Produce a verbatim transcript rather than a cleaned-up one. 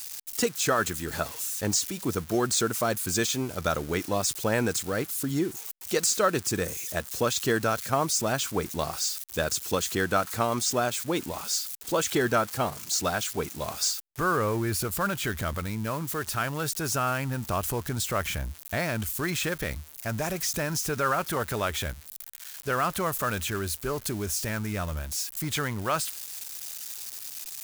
Take charge of your health and speak with a board-certified physician about a weight loss plan that's right for you. Get started today at plushcare.com slash weight loss. That's plushcare.com slash weight loss. plushcare.com slash weight loss. Burrow is a furniture company known for timeless design and thoughtful construction and free shipping, and that extends to their outdoor collection. Their outdoor furniture is built to withstand the elements, featuring rust